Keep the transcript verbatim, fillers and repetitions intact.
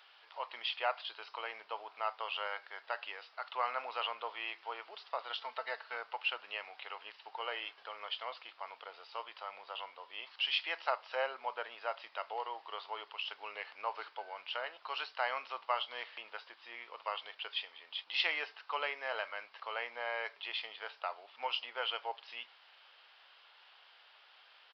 o tym świadczy, to jest kolejny dowód na to, że tak jest. Aktualnemu zarządowi województwa, zresztą tak jak poprzedniemu kierownictwu Kolei Dolnośląskich, panu prezesowi, całemu zarządowi, przyświeca cel modernizacji taboru, rozwoju poszczególnych nowych połączeń, korzystając z odważnych inwestycji, odważnych przedsięwzięć. Dzisiaj jest kolejny element, kolejne dziesięć zestawów. Możliwe, że w opcji